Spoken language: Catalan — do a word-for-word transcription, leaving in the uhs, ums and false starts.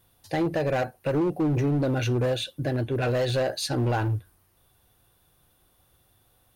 Està integrat per un conjunt de mesures de naturalesa semblant.